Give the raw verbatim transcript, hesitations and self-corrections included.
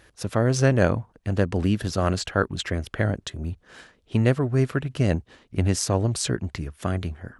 So far as I know, and I believe his honest heart was transparent to me, he never wavered again in his solemn certainty of finding her.